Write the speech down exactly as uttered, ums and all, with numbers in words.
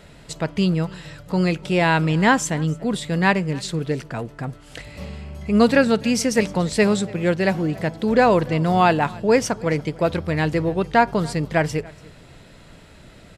Patiño, con el que amenazan incursionar en el sur del Cauca. En otras noticias, el Consejo Superior de la Judicatura ordenó a la jueza cuarenta y cuatro penal de Bogotá concentrarse